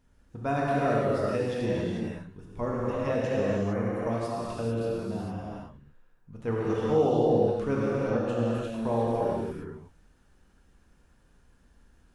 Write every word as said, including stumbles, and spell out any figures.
The backyard was hedged in, with part of the hedge going right across the toes of the mountain, but there was a hole in the privet large enough to crawl through.